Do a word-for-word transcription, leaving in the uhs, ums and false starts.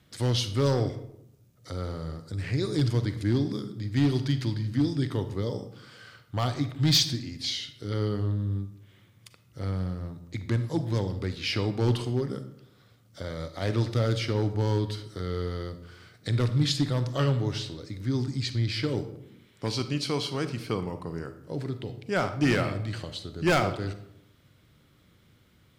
Het was wel uh, een heel eind wat ik wilde. Die wereldtitel die wilde ik ook wel. Maar ik miste iets. Uh, uh, ik ben ook wel een beetje showboat geworden. Uh, ijdeltijd, showboat. Uh, en dat miste ik aan het armworstelen. Ik wilde iets meer show. Was het niet zoals, hoe heet die film ook alweer? Over de top. Ja, die ja. ja die gasten. Dat ja.